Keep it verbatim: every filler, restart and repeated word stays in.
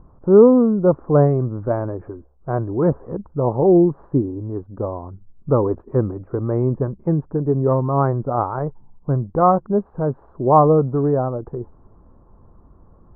Soon the flame vanishes, and with it the whole scene is gone, though its image remains an instant in your mind's eye when darkness has swallowed the reality.